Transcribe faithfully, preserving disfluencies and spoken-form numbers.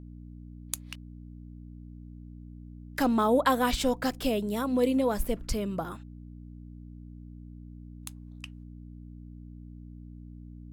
Kamau agacoka Kenya mweri-inĩ wa Septemba.